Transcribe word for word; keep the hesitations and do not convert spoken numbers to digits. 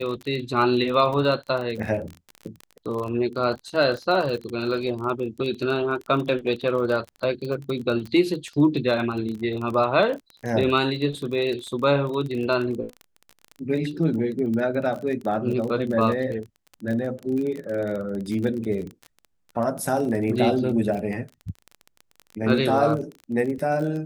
होते ही जानलेवा हो जाता है एकदम। तो हमने कहा अच्छा ऐसा है, तो कहने लगे हाँ बिल्कुल, इतना यहाँ कम टेम्परेचर हो जाता है कि अगर कोई गलती से छूट जाए मान लीजिए यहाँ बाहर, तो ये हाँ, मान लीजिए सुबह सुबह वो जिंदा नहीं बच। बिल्कुल बिल्कुल। मैं अगर आपको एक बात हमने बताऊं कहा, कि अरे मैंने बाप रे। मैंने अपनी अ, जीवन के पाँच साल जी नैनीताल में जी। गुजारे हैं। अरे नैनीताल वाह। नैनीताल